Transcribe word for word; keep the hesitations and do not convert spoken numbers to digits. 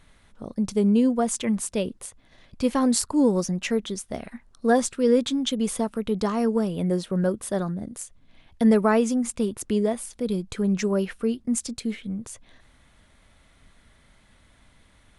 well, into the new western states, to found schools and churches there, lest religion should be suffered to die away in those remote settlements, and the rising states be less fitted to enjoy free institutions